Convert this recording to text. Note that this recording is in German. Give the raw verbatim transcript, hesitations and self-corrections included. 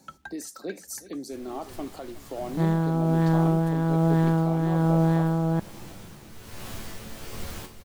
Distrikts im Senat von Kalifornien, der momentan vom Republikaner Bob